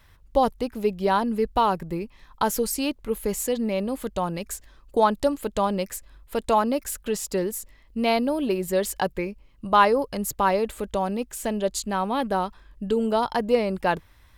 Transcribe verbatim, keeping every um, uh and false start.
ਭੌਤਿਕ ਵਿਗਿਆਨ ਵਿਭਾਗ ਦੇ associate professor nano ਫੋਟੋਨਿਕਸ, quantum ਫੋਟੋਨਿਕਸ, ਫੋਟੋਨਿਕ crystals, nano lasers ਅਤੇ ਬਾਇਓ ਇੰਸਪਾਇਰਡ ਫੋਟੋਨਿਕ ਸੰਰਚਨਾਵਾਂ ਦਾ ਡੂੰਘਾ ਅਧਿਐਨ ਕਰਦਾ ਹੈ।